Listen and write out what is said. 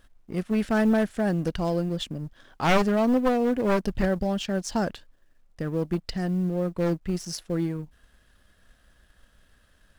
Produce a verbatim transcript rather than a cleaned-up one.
If we find my friend the tall Englishman either on the road or at the Père Blanchard's hut, there will be ten more gold pieces for you."